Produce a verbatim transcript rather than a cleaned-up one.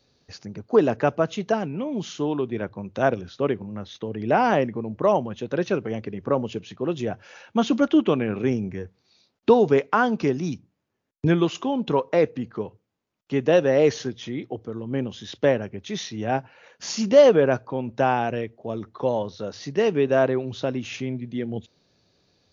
quella capacità non solo di raccontare le storie con una storyline, con un promo, eccetera, eccetera, perché anche nei promo c'è psicologia, ma soprattutto nel ring, dove anche lì, nello scontro epico che deve esserci, o perlomeno si spera che ci sia, si deve raccontare qualcosa, si deve dare un saliscendi di emozioni.